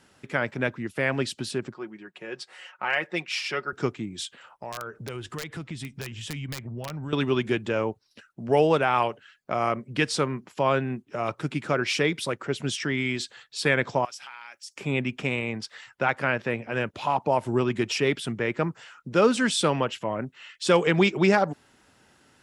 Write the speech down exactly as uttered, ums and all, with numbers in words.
to kind of connect with your family, specifically with your kids. I think sugar cookies are those great cookies that you, so you make one really, really good dough, roll it out, um, get some fun uh, cookie cutter shapes like Christmas trees, Santa Claus hats, candy canes, that kind of thing, and then pop off really good shapes and bake them. Those are so much fun. So, and we, we have